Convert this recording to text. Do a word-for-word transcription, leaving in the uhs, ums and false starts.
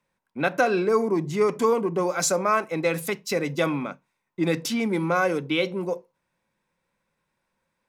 natal lewru jiyotondu dow asaman e nder feccere jamma ina tiimi maayo deƴngo.